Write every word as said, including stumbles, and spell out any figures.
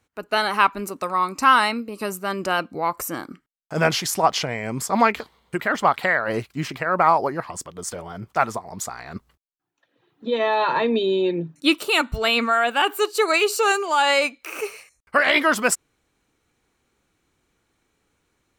But then it happens at the wrong time, because then Deb walks in. And then she slut shames. I'm like, who cares about Carrie? You should care about what your husband is doing. That is all I'm saying. Yeah, I mean... You can't blame her in that situation, like... Her anger's mis-